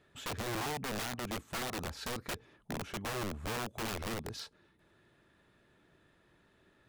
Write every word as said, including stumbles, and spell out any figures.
se reuniu do lado de fora da cerca quando chegou o voo com ajudas.